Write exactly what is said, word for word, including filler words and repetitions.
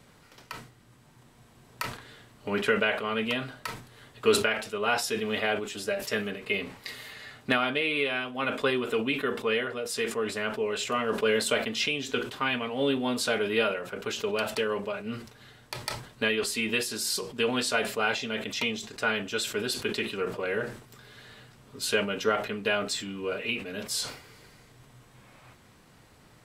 When we turn back on again, it goes back to the last setting we had, which was that ten minute game. Now I may uh, want to play with a weaker player, let's say for example, or a stronger player, so I can change the time on only one side or the other. If I push the left arrow button, now you'll see this is the only side flashing. I can change the time just for this particular player. Let's say I'm going to drop him down to uh, eight minutes.